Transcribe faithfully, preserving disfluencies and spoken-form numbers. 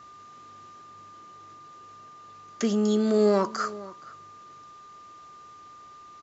ты не мог